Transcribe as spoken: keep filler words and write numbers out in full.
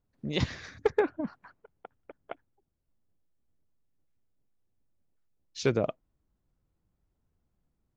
你是的，